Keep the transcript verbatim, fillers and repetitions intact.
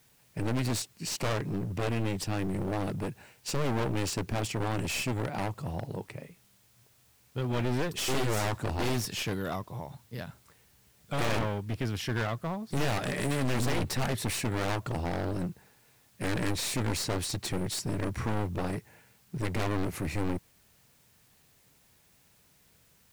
And let me just start and butt in any time you want. But somebody wrote me and said, Pastor Ron, is sugar alcohol okay? But what is it? Sugar is, alcohol. Is sugar alcohol, yeah. Oh, and, because of sugar alcohols? Yeah, and then there's eight types of sugar alcohol and, and, and sugar substitutes that are approved by the government for human